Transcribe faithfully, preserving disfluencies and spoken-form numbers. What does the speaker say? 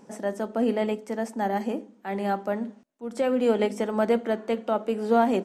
शास्त्राचं पहिलं लेक्चर असणार आहे आणि आपण पुढच्या व्हिडिओ लेक्चरमध्ये प्रत्येक टॉपिक जो आहे